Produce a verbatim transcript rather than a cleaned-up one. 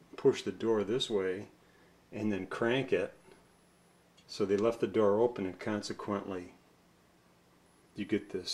push the door this way and then crank it. So they left the door open, and consequently you get this